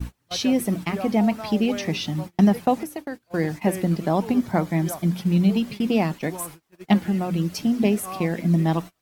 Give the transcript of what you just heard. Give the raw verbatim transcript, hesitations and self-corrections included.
She is an academic pediatrician, and the focus of her career has been developing programs in community pediatrics and promoting team-based care in the medical